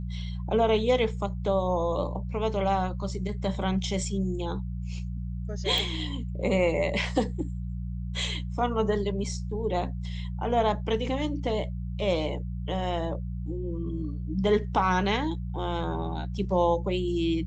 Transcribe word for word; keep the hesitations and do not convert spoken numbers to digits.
Allora, ieri ho fatto, ho provato la cosiddetta francesigna. Cos'è? E fanno delle misture. Allora, praticamente è eh, mm, del pane, eh, tipo quei